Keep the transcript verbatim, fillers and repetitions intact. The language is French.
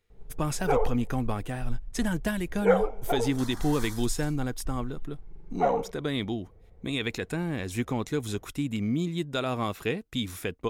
Vous pensez à votre premier compte bancaire, là. Tu sais, dans le temps à l'école, là, vous faisiez vos dépôts avec vos scènes dans la petite enveloppe, là. Mmh, c'était bien beau. Mais avec le temps, ce vieux compte-là vous a coûté des milliers de dollars en frais, puis vous ne faites pas